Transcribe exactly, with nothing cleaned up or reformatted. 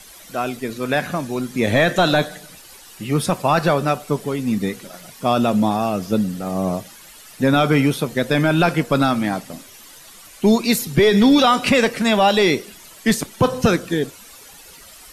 डाल के जुलेखा बोलती है तलक यूसुफ आ जाओ ना, अब तो कोई नहीं देख रहा। काला माअज़ल्लाह, जनाब यूसुफ कहते हैं मैं अल्लाह की पनाह में आता हूं, तू इस बेनूर आंखें रखने वाले इस पत्थर के